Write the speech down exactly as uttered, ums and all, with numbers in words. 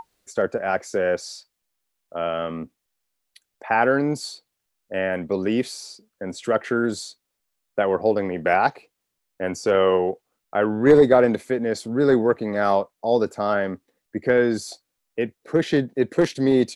start to access um, patterns and beliefs and structures that were holding me back. And so I really got into fitness, really working out all the time, because it pushed it pushed me